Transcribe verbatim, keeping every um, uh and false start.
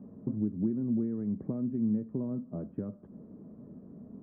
with women wearing plunging necklines are just